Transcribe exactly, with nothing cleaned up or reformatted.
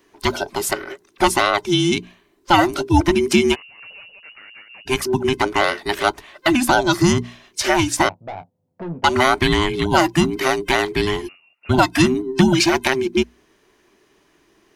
เจ้าของภาษาภาษาที่ต่างกับพูดกันจริงๆ textbook ในตำรานะครับอันที่สองก็คือใช้ศัพท์แบบตำราไปเลยหรือว่ากึ่งทางการไปเลยหรือว่ากึ่งดูวิชาการนิดๆ